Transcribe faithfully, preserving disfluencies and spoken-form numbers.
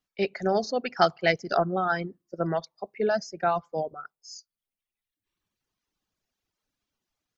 It can also be calculated online for the most popular cigar formats.